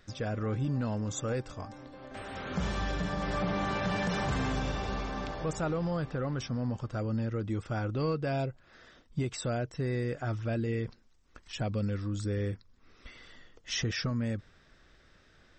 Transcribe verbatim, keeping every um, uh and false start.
جراحی نامساعد خواند. با سلام و احترام به شما مخاطبان رادیو فردا، در یک ساعت اول شبانه روز ششم